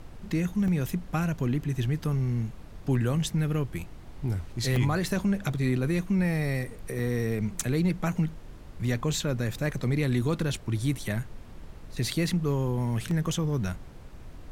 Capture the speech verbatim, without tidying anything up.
ότι έχουν μειωθεί πάρα πολύ οι πληθυσμοί των πουλιών στην Ευρώπη. Ναι, ε, μάλιστα έχουν, δηλαδή έχουν, ε, ε, λέει υπάρχουν διακόσια σαράντα επτά εκατομμύρια λιγότερα σπουργίτια σε σχέση με το χίλια εννιακόσια ογδόντα.